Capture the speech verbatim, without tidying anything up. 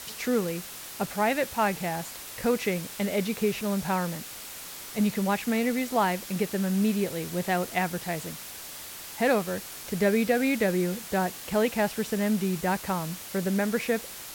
truly, a private podcast, coaching, and educational empowerment. And you can watch my interviews live and get them immediately without advertising. Head over to w w w dot kelly casperson m d dot com for the membership